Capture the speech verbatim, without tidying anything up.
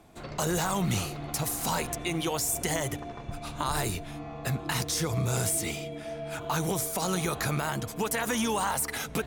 Allow me to fight in your stead. I am at your mercy. I will follow your command, whatever you ask, but